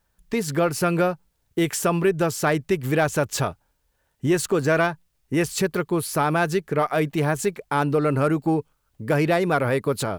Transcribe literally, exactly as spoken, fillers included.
तिसगढसँग एक समृद्ध साहित्यिक विरासत छ, यसको जरा यस क्षेत्रको सामाजिक र ऐतिहासिक आन्दोलनहरूको गहिराइमा रहेको छ।